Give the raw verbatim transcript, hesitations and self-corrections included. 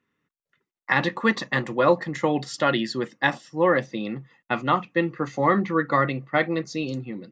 Adequate and well-controlled studies with eflornithine have not been performed regarding pregnancy in humans.